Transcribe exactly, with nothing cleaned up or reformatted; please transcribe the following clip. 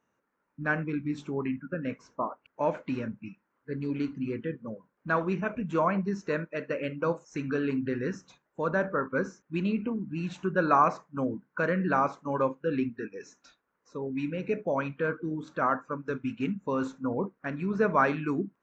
none will be stored into the next part of T M P, the newly created node. Now we have to join this temp at the end of single linked list. For that purpose, we need to reach to the last node, current last node of the linked list. So we make a pointer to start from the begin first node and use a while loop